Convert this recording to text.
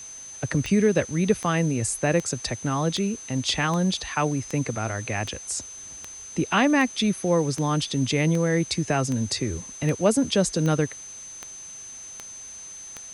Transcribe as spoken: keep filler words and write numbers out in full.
a computer that redefined the aesthetics of technology and challenged how we think about our gadgets. The iMac G four was launched in January two thousand two, and it wasn't just another